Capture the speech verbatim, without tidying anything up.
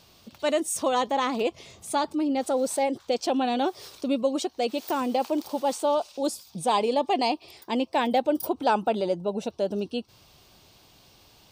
पर्यंत सोळा तर आहेत. सात महिन्याचा ऊस आहे. त्याच्या मनानं तुम्ही बघू शकता की कांड्या पण खूप असं ऊस जाडीला पण आहे आणि कांड्या पण खूप लांब पडलेल्या आहेत. बघू शकता तुम्ही की